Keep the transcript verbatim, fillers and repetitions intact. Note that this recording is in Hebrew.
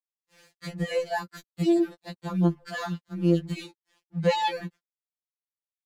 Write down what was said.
כדי להקטין את המגע המיידי בין